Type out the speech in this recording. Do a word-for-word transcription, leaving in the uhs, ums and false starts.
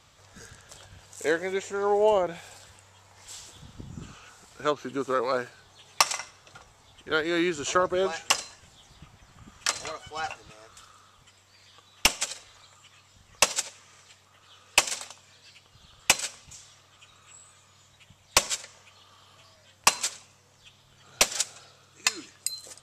Air conditioner number one. It helps you do it the right way. You're not going to use the sharp edge? I want to flatten it, man.